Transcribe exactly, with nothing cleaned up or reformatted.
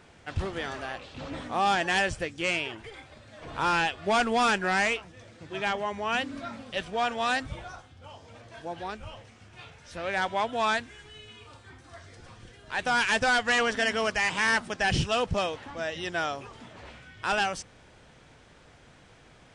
Improving on that. Oh, and that is the game. Uh, one one, right? We got one one. It's one one. one one. So we got one one. I thought I thought Ray was gonna go with that half with that slow poke, but you know, I let